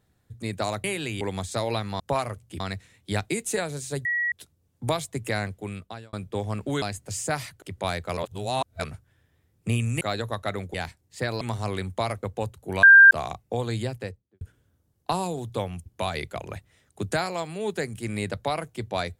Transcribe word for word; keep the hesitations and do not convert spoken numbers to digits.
niitä alkaa neljäkulmassa olemaan parkkimaan. Ja itse asiassa vastikään, kun ajoin tuohon uilaista sähköpaikalla, niin ne, joka kadun ja selmahallin parkkopotkulautaa oli jätetty auton paikalle. Kun täällä on muutenkin niitä parkkipaikkoja